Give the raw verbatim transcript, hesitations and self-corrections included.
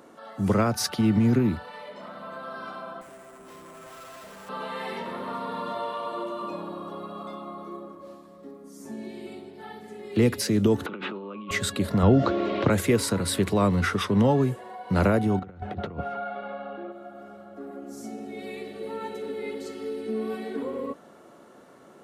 Братские миры. Лекции доктора филологических наук профессора Светланы Шишуновой на радио Град Петров.